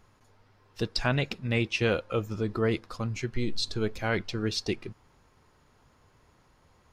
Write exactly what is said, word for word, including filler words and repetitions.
The tannic nature of the grape contributes to a characteristic